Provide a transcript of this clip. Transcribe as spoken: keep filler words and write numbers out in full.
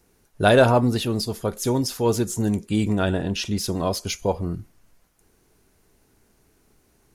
Leider haben sich unsere Fraktionsvorsitzenden gegen eine Entschließung ausgesprochen.